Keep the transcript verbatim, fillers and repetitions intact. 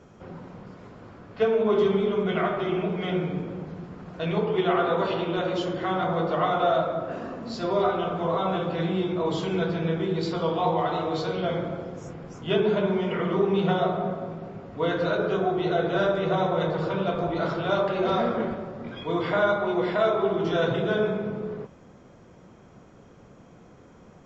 كم هو جميل بالعبد المؤمن أن يقبل على وحي الله سبحانه وتعالى، سواء القرآن الكريم أو سنة النبي صلى الله عليه وسلم، ينهل من علومها ويتأدب بآدابها ويتخلق بأخلاقها ويحاول جاهدا